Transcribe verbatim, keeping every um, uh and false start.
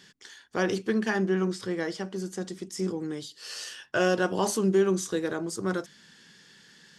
Weil ich bin kein Bildungsträger. Ich habe diese Zertifizierung nicht. Äh, da brauchst du 'n Bildungsträger, da muss immer das